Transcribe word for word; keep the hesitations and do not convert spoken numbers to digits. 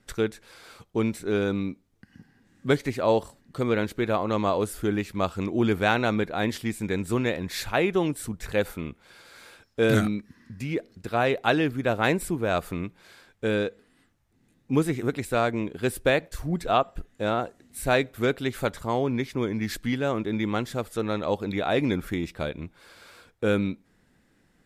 tritt. Und ähm, möchte ich auch, können wir dann später auch nochmal ausführlich machen, Ole Werner mit einschließen, denn so eine Entscheidung zu treffen, ähm, ja. die drei alle wieder reinzuwerfen, äh, muss ich wirklich sagen, Respekt, Hut ab, ja, zeigt wirklich Vertrauen nicht nur in die Spieler und in die Mannschaft, sondern auch in die eigenen Fähigkeiten. Ähm,